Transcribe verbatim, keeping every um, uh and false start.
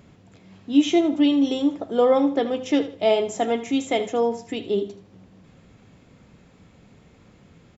Yishun Green Link Lorong Temechut and Cemetry Central Street eight